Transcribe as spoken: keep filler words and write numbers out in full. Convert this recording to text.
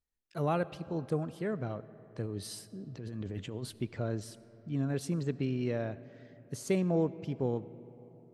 A lot of people don't hear about those those individuals because, you know, there seems to be uh, the same old people